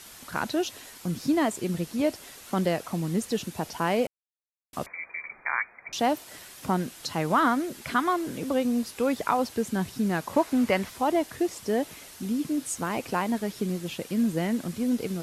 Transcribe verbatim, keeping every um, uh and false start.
demokratisch und China ist eben regiert von der Kommunistischen Partei. Chef von Taiwan kann man übrigens durchaus bis nach China gucken, denn vor der Küste liegen zwei kleinere chinesische Inseln und die sind eben nur